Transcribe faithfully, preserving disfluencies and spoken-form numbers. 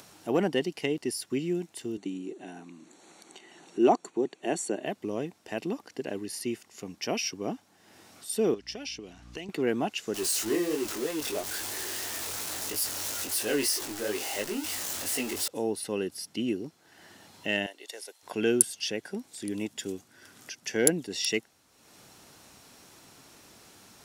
I want to dedicate this video to the um, Lockwood Asa Abloy padlock that I received from Joshua. So Joshua, thank you very much for this really great lock. It's, it's very, very heavy. I think it's all solid steel. And it has a closed shackle, so you need to, to turn the shackle